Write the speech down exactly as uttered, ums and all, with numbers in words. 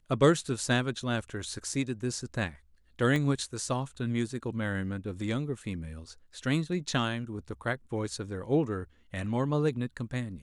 A burst of savage laughter succeeded this attack, during which the soft and musical merriment of the younger females strangely chimed with the cracked voice of their older and more malignant companion.